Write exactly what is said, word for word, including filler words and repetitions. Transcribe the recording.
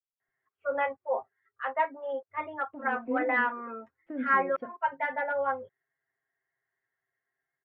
Personal po, agad ni Kalingap Prab walang halong pagdadalawang